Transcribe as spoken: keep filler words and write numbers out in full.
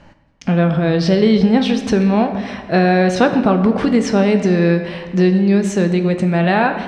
Alors euh, j'allais y venir justement. Euh, c'est vrai qu'on parle beaucoup des soirées de, de Niños de Guatemala